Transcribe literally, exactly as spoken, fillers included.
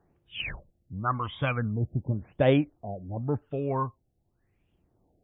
Number seven, Michigan State. At number four,